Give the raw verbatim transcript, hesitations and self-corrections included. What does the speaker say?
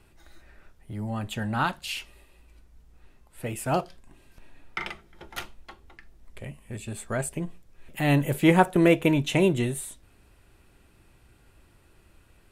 You want your notch face up. Okay, it's just resting. And if you have to make any changes,